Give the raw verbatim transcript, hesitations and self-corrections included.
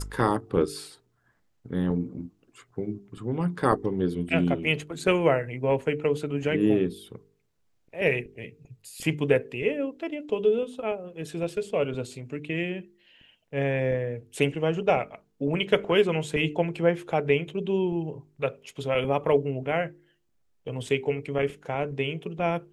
capas, né? Um, tipo, um- tipo uma capa mesmo É, a capinha de. tipo de celular, igual foi pra você do Joy-Con. Isso. É, é, se puder ter, eu teria todos os, a- esses acessórios, assim, porque é, sempre vai ajudar. A única coisa, eu não sei como que vai ficar dentro do, da, tipo, você vai levar pra algum lugar, eu não sei como que vai ficar dentro da